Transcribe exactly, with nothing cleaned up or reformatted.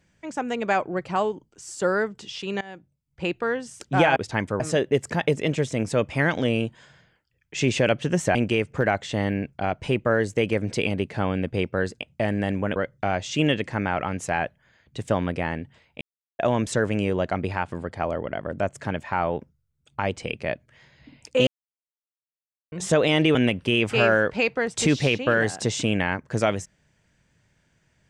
Something about Raquel served Scheana papers. Uh, yeah, it was time for. So it's it's interesting. So apparently, she showed up to the set and gave production uh, papers. They gave them to Andy Cohen, the papers, and then when it, uh, Scheana to come out on set to film again. And, oh, I'm serving you like on behalf of Raquel or whatever. That's kind of how I take it. And so Andy, when they gave, gave her papers two to papers Scheana. to Scheana, because obviously.